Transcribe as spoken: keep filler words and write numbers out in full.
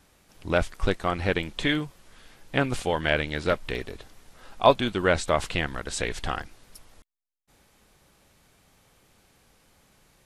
Left-click on Heading two, and the formatting is updated. I'll do the rest off camera to save time.